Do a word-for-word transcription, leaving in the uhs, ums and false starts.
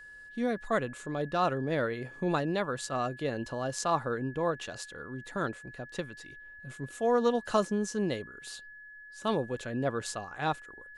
Here I parted from my daughter Mary, whom I never saw again till I saw her in Dorchester, returned from captivity, and from four little cousins and neighbors, some of which I never saw afterward.